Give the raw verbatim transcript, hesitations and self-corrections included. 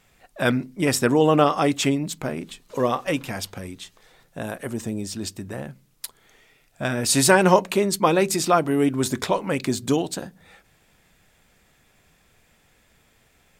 Um, yes, they're all on our iTunes page or our Acast page. Uh, everything is listed there. Uh, Suzanne Hopkins, my latest library read was The Clockmaker's Daughter.